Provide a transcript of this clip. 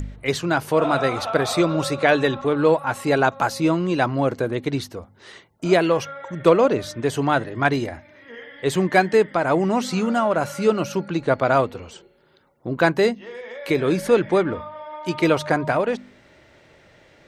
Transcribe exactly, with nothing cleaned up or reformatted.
Es una forma de expresión musical del pueblo hacia la pasión y la muerte de Cristo y a los dolores de su madre, María. Es un cante para unos y una oración o súplica para otros. Un cante que lo hizo el pueblo y que los cantaores